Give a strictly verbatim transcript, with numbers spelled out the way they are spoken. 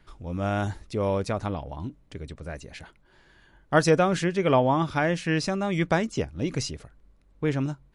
我们就叫他老王，这个就不再解释。而且当时这个老王还是相当于白捡了一个媳妇儿，为什么呢？